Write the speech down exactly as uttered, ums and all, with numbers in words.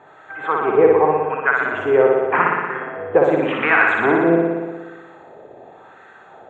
Ich soll hierher kommen und dass Sie mich hier, dass Sie mich mehr als mögen,